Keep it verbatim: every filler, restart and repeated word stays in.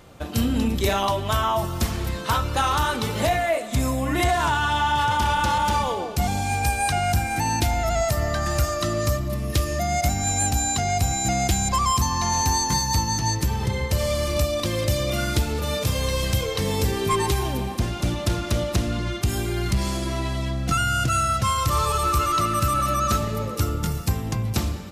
驕傲，客家熱氣要了。